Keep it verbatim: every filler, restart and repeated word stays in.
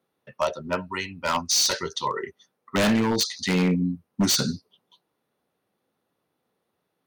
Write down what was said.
by the membrane-bound secretory. Granules contain mucin.